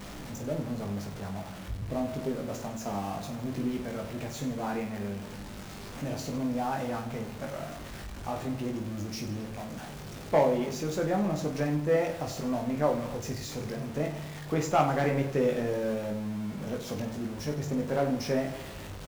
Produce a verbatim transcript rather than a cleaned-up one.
bene, non so come sappiamo, però tutti abbastanza, sono utili per applicazioni varie nel, nell'astronomia e anche per altri impieghi di uso civile. Poi, se osserviamo una sorgente astronomica o una qualsiasi sorgente, questa magari emette, eh, sorgente di luce, questa emetterà luce